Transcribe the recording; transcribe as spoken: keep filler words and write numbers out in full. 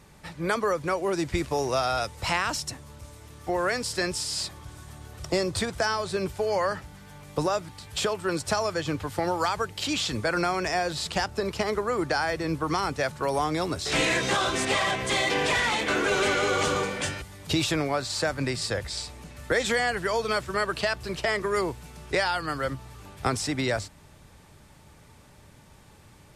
A number of noteworthy people uh, passed. For instance, in two thousand four, beloved children's television performer Robert Keeshan, better known as Captain Kangaroo, died in Vermont after a long illness. Here comes Captain Kangaroo. Keeshan was seventy-six. Raise your hand if you're old enough to remember Captain Kangaroo. Yeah, I remember him on C B S.